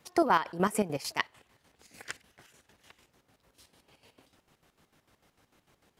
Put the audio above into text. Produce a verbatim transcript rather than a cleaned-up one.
人はいませんでした。